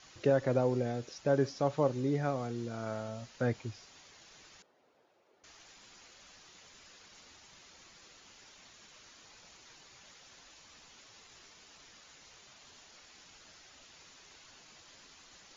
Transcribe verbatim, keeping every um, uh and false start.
كده كدولة تستاهل السفر ليها ولا فاكس؟